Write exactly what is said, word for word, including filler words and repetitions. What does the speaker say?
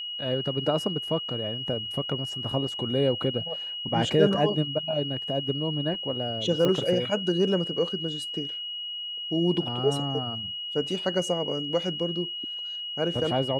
ايوه. طب انت اصلا بتفكر، يعني انت بتفكر مثلا تخلص كلية وكده وبعد المشكله كده ان هو تقدم بقى انك تقدم لهم هناك، ولا بتفكر شغلوش في اي ايه؟ حد غير لما تبقى واخد ماجستير ودكتوراه. اه. فدي حاجه صعبه الواحد برضو عارف فمش يعمل. عايز